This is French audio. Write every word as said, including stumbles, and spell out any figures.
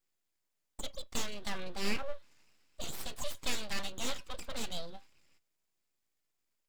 Capitaine d'hommes d'armes, il se distingue dans les guerres contre la ville.